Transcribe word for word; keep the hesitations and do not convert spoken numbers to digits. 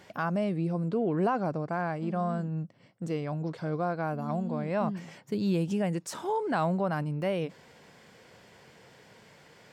암의 위험도 올라가더라 이런 음. 이제 연구 결과가 나온 음. 거예요. 그래서 이 얘기가 이제 처음 나온 건 아닌데